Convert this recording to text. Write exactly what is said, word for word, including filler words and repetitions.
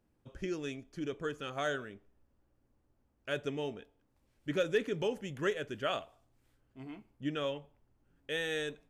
appealing to the person hiring at the moment, because they can both be great at the job. Mm-hmm. You know, and